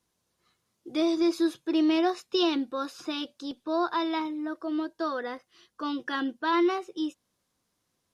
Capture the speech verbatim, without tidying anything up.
Desde sus primeros tiempos se equipó a las locomotoras con campanas y cinturón.